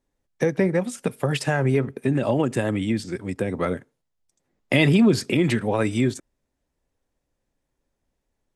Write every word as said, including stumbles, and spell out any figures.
I think that was the first time he ever, and the only time he uses it when you think about it. And he was injured while he used